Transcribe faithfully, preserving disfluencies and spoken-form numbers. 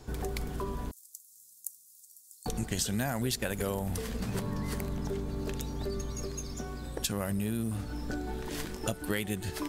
Okay, so now we just gotta go to our new upgraded